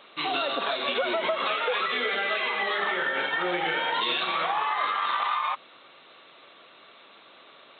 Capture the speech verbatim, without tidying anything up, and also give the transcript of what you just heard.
He loves spicy food. I, I do, and I like it more here. It's really good. Yeah.